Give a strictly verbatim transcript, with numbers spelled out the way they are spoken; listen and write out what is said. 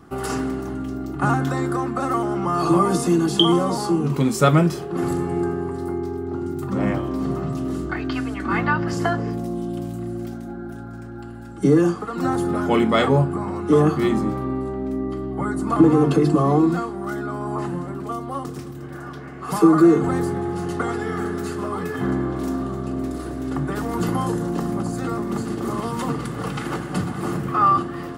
I think I'm better on my Laurentine, I should be out soon. twenty-seventh? Damn. Are you keeping your mind off of stuff? Yeah. Holy Bible? Yeah. Crazy. Making the place my own. I feel good. Oh,